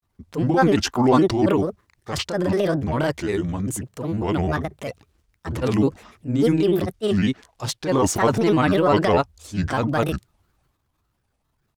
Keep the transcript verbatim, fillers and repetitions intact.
ತುಂಬಾ ಮೆಚ್ಕೊಳ್ಳುವಂಥವ್ರು ಕಷ್ಟದಲ್ಲಿರೋದು ನೋಡಕ್ಕೆ ಮನಸ್ಸಿಗೆ ತುಂಬಾ ನೋವಾಗತ್ತೆ. ಅದರಲ್ಲೂ ನೀವು ನಿಮ್ಮ ವೃತ್ತಿಯಲ್ಲಿ ಅಷ್ಟೆಲ್ಲ ಸಾಧನೆ ಮಾಡಿರುವಾಗ ಹೀಗಾಗಬಾರ್ದು.